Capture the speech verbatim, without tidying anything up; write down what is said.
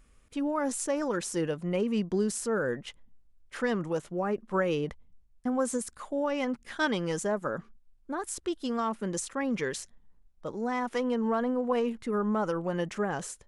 He wore a sailor suit of navy blue serge, trimmed with white braid, and was as coy and cunning as ever, not speaking often to strangers, but laughing and running away to her mother when addressed.